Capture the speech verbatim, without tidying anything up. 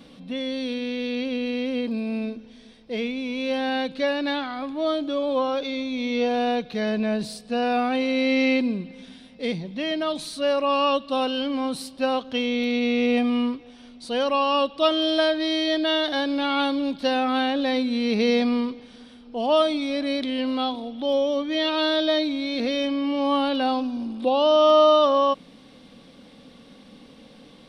الدين إياك نعبد وإياك نستعين اهدنا الصراط المستقيم صراط الذين أنعمت عليهم غير المغضوب عليهم ولا الضالين.